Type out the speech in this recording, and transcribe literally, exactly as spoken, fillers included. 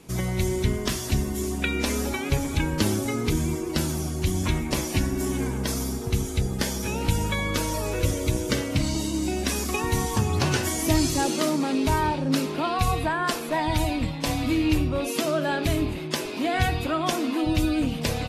Senza domandarmi cosa sei, vivo solamente dietro lui.